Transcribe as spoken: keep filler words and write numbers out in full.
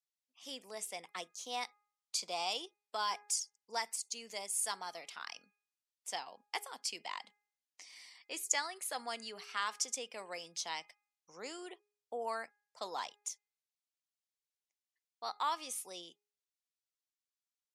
hey, listen, I can't today, but let's do this some other time. So that's not too bad. Is telling someone you have to take a rain check rude or polite? Well, obviously,